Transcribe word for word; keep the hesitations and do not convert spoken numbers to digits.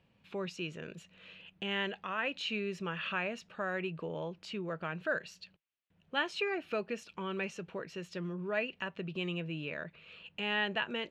Four seasons. And I choose my highest priority goal to work on first. Last year, I focused on my support system right at the beginning of the year, and that meant